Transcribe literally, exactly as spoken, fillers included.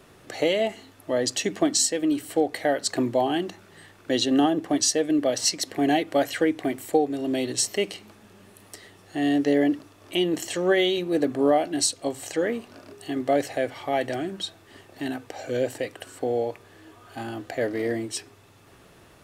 Pear weighs two point seven four carats combined, measure nine point seven by six point eight by three point four millimeters thick, and they're an N three with a brightness of three, and both have high domes and are perfect for um, pair of earrings.